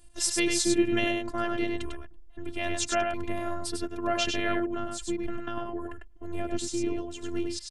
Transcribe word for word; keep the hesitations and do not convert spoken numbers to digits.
The space-suited man climbed into it and began strapping down so that the rush of air would not sweep him outward when the other seal was released.